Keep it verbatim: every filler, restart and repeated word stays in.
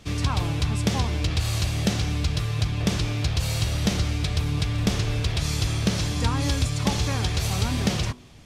Tower has fallen. Dire's top barracks are under attack.